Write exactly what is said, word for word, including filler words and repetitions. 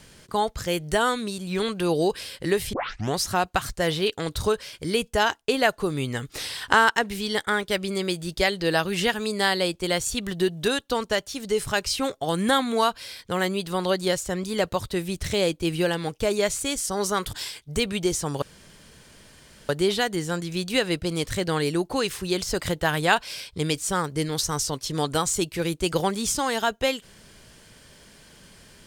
Quand près d'un million d'euros. Le financement sera partagé entre l'État et la commune. À Abbeville, un cabinet médical de la rue Germinal a été la cible de deux tentatives d'effraction en un mois. Dans la nuit de vendredi à samedi, la porte vitrée a été violemment caillassée sans intrusion. Début décembre. Déjà, des individus avaient pénétré dans les locaux et fouillé le secrétariat. Les médecins dénoncent un sentiment d'insécurité grandissant et rappellent